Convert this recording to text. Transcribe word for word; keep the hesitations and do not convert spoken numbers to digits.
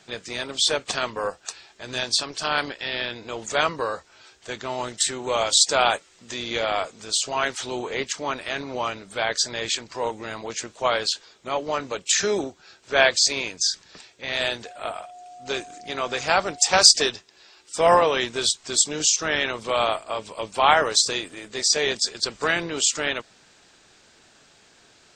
at the end of September, and then sometime in November they're going to uh, start the uh, the swine flu H one N one vaccination program, which requires not one but two vaccines. And uh, the you know they haven't tested thoroughly this this new strain of uh, of, of virus. They they say it's it's a brand new strain of